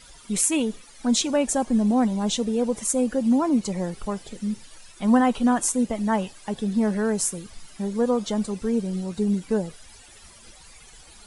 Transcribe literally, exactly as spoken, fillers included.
You see, when she wakes up in the morning I shall be able to say good morning to her, poor kitten, and when I cannot sleep at night I can hear her asleep. Her little gentle breathing will do me good."